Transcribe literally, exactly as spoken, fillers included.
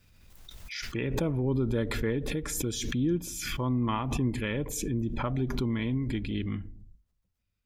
Später wurde der Quelltext des Spiels von Martin Graetz in die Public Domain gegeben.